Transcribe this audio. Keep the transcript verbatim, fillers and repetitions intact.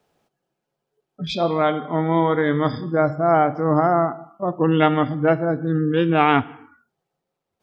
وشر الأمور محدثاتها وكل محدثة بدعة